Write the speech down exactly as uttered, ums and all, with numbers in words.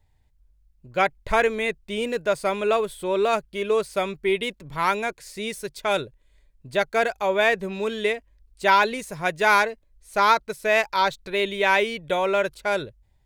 गट्ठरमे तीन दशमलव सोलह किलो संपीड़ित भाङक शीश छल जकर अवैध मूल्य चालीस हजार, सात सए ऑस्ट्रेलियाइ डॉलर छल।